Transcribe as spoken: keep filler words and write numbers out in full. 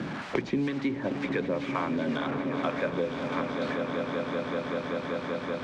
Wyt ti'n mynd i helpu gyda'r rhan yna ar gyfer